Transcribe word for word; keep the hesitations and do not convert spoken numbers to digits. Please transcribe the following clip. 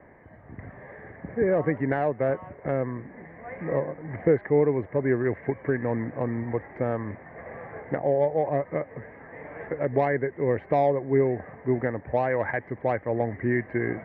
Yeah, I think you nailed that. Um, well, the first quarter was probably a real footprint on on what um, or, or a, a way that or a style that Will we were going to play or had to play for a long period to